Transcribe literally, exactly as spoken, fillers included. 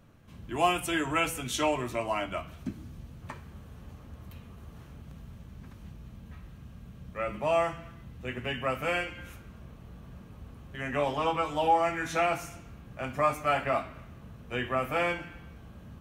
You want it so your wrists and shoulders are lined up. Grab the bar, take a big breath in. You're gonna go a little bit lower on your chest and press back up. Big breath in.